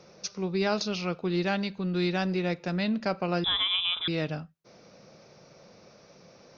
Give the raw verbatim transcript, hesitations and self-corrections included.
pluvials es recolliran i conduiran directament cap a la riera.